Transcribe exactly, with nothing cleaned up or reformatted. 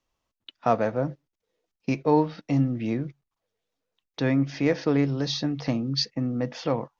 However, he hove in view, doing fearfully lissom things in mid-floor.